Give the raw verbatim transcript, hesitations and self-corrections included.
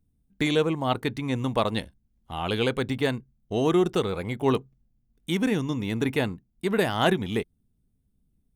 Multi level marketing എന്നും പറഞ്ഞ് ആളുകളെ പറ്റിക്കാൻ ഓരോരുത്തർ ഇറങ്ങിക്കോളും, ഇവരെയൊന്നും നിയന്ത്രിക്കാൻ ഇവിടെ ആരുമില്ലേ?